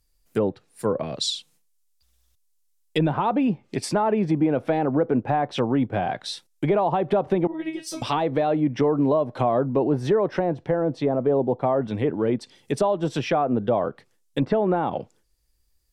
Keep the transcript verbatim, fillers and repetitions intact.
built for us. In the hobby, it's not easy being a fan of ripping packs or repacks. We get all hyped up thinking we're going to get some high-value Jordan Love card, but with zero transparency on available cards and hit rates, it's all just a shot in the dark. Until now.